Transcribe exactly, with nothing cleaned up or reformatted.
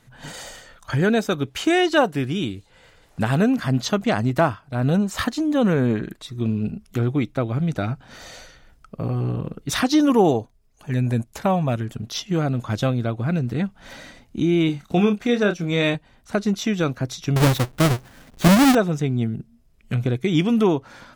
관련해서 그 피해자들이 나는 간첩이 아니다라는 사진전을 지금 열고 있다고 합니다. 어, 사진으로 관련된 트라우마를 좀 치유하는 과정이라고 하는데요. 이 고문 피해자 중에 사진 치유전 같이 준비하셨던 김훈자 선생님 연결할게요. 이분도